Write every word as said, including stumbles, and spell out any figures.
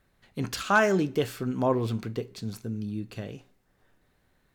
entirely different models and predictions than the U K.